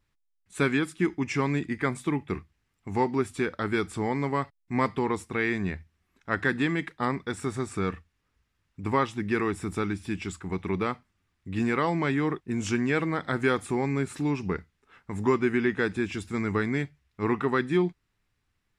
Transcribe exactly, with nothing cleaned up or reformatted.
Советский ученый и конструктор в области авиационного моторостроения, академик АН СССР, дважды Герой социалистического труда, генерал-майор инженерно-авиационной службы. В годы Великой Отечественной войны руководил